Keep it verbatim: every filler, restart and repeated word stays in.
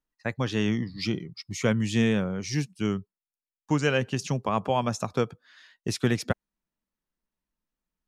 C'est vrai que moi, j'ai, j'ai, je me suis amusé euh, juste de poser la question par rapport à ma startup. Est-ce que l'expérience